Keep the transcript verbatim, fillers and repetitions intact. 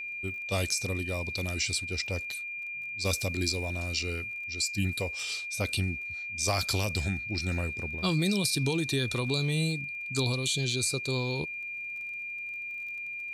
tá extraliga alebo tá najvyššia súťaž tak zastabilizovaná, že, že s týmto, s takým základom už nemajú problém. No, v minulosti boli tie problémy dlhoročne, že sa to